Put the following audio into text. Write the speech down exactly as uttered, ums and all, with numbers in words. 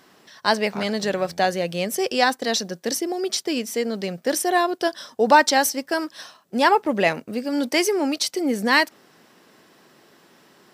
Аз бях менеджер в тази агенция и аз трябваше да търся момичета и седно да им търся работа. Обаче аз викам, няма проблем. Викам, но тези момичета не знаят